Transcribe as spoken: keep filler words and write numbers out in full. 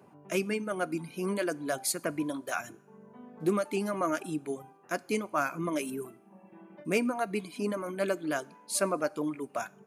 ay may mga binhing nalaglag sa tabi ng daan. Dumating ang mga ibon at tinuka ang mga iyon. May mga binhi namang nalaglag sa mabatong lupa.